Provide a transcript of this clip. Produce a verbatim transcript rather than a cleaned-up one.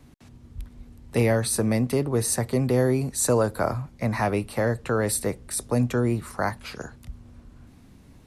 They are cemented with secondary silica and have a characteristic splintery fracture.